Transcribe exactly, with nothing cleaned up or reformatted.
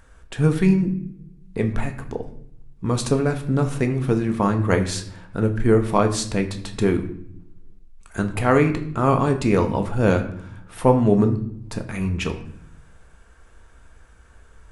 To have been impeccable must have left nothing for the divine grace and a purified state to do, and carried our ideal of her from woman to angel.